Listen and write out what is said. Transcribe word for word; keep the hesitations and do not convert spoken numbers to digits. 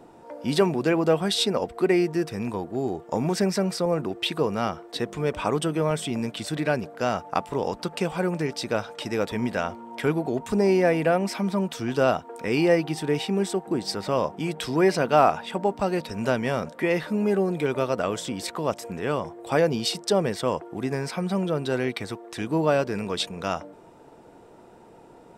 이전 모델보다 훨씬 업그레이드 된 거고 업무 생산성을 높이거나 제품에 바로 적용할 수 있는 기술이라니까 앞으로 어떻게 활용될지가 기대가 됩니다. 결국 오픈에이아이랑 삼성 둘 다 에이아이 기술에 힘을 쏟고 있어서 이 두 회사가 협업하게 된다면 꽤 흥미로운 결과가 나올 수 있을 것 같은데요. 과연 이 시점에서 우리는 삼성전자를 계속 들고 가야 되는 것인가?